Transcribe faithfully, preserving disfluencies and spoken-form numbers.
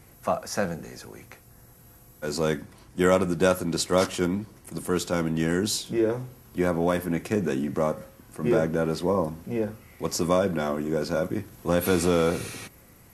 five, seven days a week. It's like, you're out of the death and destruction for the first time in years. Yeah. You have a wife and a kid that you brought from yeah. Baghdad as well. Yeah. What's the vibe now? Are you guys happy? Life as a